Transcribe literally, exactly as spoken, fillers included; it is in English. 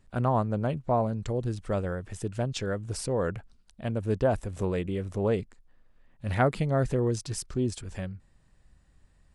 Anon the Knight Balin told his brother of his adventure of the sword, and of the death of the Lady of the Lake, and how King Arthur was displeased with him.